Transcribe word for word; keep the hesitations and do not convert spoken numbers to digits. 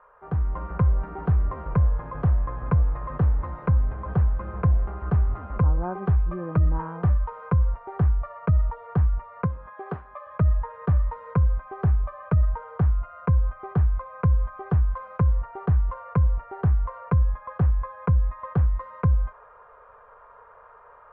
My love is here and now.